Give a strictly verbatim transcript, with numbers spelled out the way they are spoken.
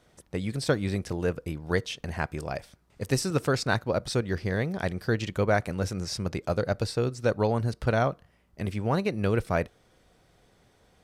that you can start using to live a rich and happy life. If this is the first Snackable episode you're hearing, I'd encourage you to go back and listen to some of the other episodes that Roland has put out. And if you want to get notified